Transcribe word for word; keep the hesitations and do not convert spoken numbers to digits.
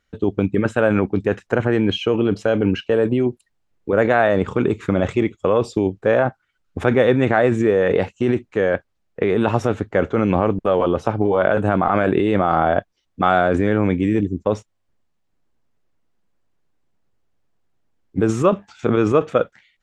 وكنت مثلا وكنت هتترفدي من الشغل بسبب المشكله دي و... وراجعه يعني خلقك في مناخيرك خلاص وبتاع، وفجاه ابنك عايز يحكي لك آه، ايه اللي حصل في الكرتون النهارده، ولا صاحبه ادهم عمل ايه مع مع زميلهم الجديد اللي في الفصل. بالظبط، فبالظبط